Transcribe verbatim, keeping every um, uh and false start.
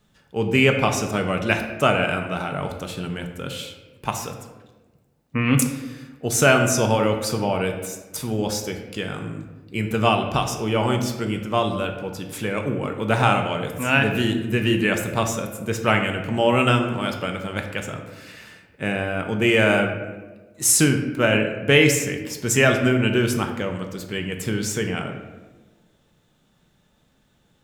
Och det passet har ju varit lättare än det här åtta kilometers passet. Mm. Och sen så har det också varit två stycken intervallpass. Och jag har inte sprungit intervaller på typ flera år. Och det här har varit det, vid, det vidrigaste passet. Det sprang jag nu på morgonen och jag sprang det för en vecka sedan. Eh, och det är super basic. Speciellt nu när du snackar om att du springer tusingar